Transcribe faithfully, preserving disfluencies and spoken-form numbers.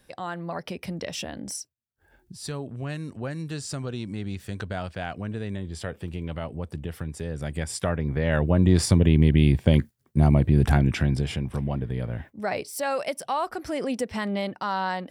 on market conditions. So when when does somebody maybe think about that? When do they need to start thinking about what the difference is? I guess starting there, when does somebody maybe think now might be the time to transition from one to the other? Right. So it's all completely dependent on